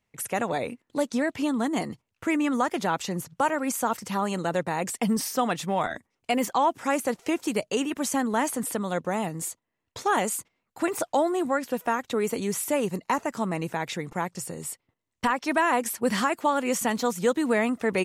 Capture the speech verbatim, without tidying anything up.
getaway, like European linen, premium luggage options, buttery soft Italian leather bags, and so much more. And is all priced at fifty to eighty percent less than similar brands. Plus, Quince only works with factories that use safe and ethical manufacturing practices. Pack your bags with high-quality essentials you'll be wearing for vacation.